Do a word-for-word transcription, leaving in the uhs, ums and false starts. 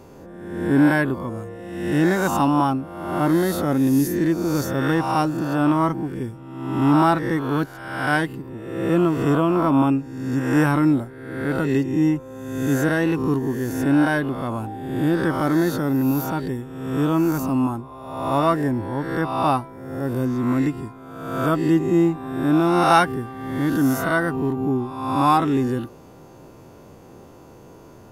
विनायक बाबा इन्हें का सम्मान परमेश्वर ने मिस्त्री को सभी फालतू जानवर को के बीमार टे गोच आए कि इन हिरोन का मन जिद्दी हरन ला बेटा डिज्नी इज़राइली कुरकु के सिंदाई दुकाबान ये टे परमेश्वर ने मूसा टे हिरोन का सम्मान आवागेन होके पा का गलजी मलिके जब डिज्नी इन्हों राके ये टे मिस्रा का कुरकु मार लीजल